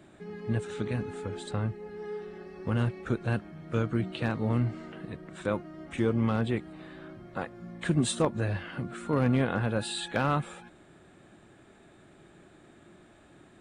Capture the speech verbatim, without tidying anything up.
Never forget the first time when I put that Burberry cap on. It felt pure magic. I couldn't stop there. Before I knew it, I had a scarf,